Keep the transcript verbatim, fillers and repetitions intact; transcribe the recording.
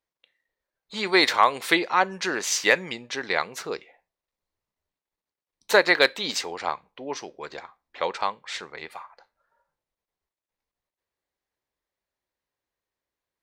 亦未尝非安治贤民之良策也。在这个地球上，多数国家嫖娼是违法的。